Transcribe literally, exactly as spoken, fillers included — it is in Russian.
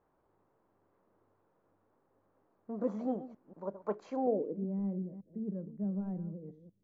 блин вот почему реально ты разговариваешь